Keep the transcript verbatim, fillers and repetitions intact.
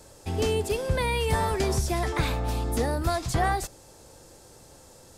已经没有人相爱，怎么这